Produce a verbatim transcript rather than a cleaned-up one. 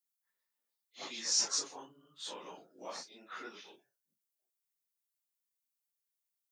His saxophone solo was incredible.